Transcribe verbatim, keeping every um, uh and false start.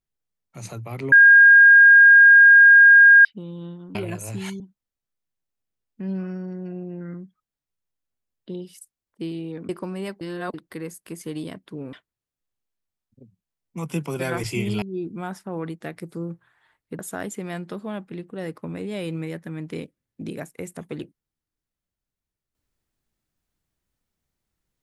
a salvarlo, Sí, la y verdad. así, mm, este, de comedia, ¿cuál crees que sería tu No te podría pero decir la así más favorita que tú que digas: "Ay, se me antoja una película de comedia", e inmediatamente digas: "Esta película"?